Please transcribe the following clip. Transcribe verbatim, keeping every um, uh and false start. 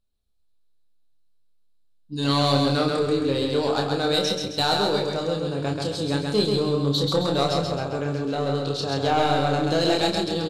No, no, qué horrible. Yo alguna vez he citado o he estado en una cancha gigante y yo no sé cómo lo hacen para correr de un lado al otro. O sea, ya a la mitad de la cancha yo